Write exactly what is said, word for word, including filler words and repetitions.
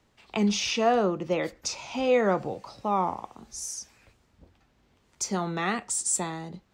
and showed their terrible claws, till Max said,